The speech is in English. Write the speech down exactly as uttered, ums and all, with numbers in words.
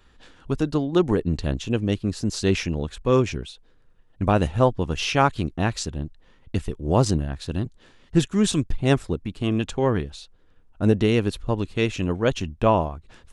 with a deliberate intention of making sensational exposures. And by the help of a shocking accident, if it was an accident, his gruesome pamphlet became notorious. On the day of its publication, a wretched dog,